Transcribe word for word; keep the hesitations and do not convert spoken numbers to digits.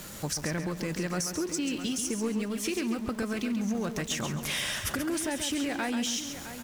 работает для вас в студии, и сегодня в эфире мы поговорим вот о чем. В Крыму сообщили о еще...